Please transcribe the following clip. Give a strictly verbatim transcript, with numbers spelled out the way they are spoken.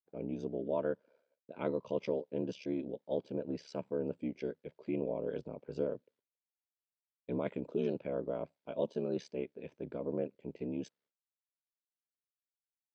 unusable water, the agricultural industry will ultimately suffer in the future if clean water is not preserved. In my conclusion paragraph, I ultimately state that if the government continues